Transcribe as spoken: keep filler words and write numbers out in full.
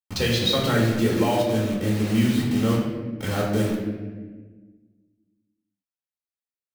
Sometimes you get lost in, in the music, you know, and I've been